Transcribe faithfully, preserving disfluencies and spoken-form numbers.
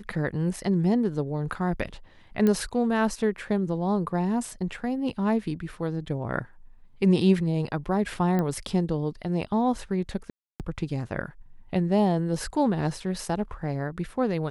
curtains and mended the worn carpet, and the schoolmaster trimmed the long grass and trained the ivy before the door. In the evening a bright fire was kindled, and they all three took their supper together, and then the schoolmaster said a prayer before they went